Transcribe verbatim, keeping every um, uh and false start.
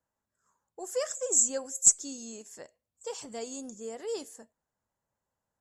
Ufiɣ tizyawt tettkeyyif, tiḥdayin di rrif.